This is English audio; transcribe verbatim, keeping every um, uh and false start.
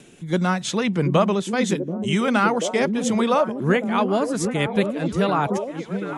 good night's sleep. And, Bubba, let's face it, you and I were skeptics, and we love it. Rick, I was a skeptic until I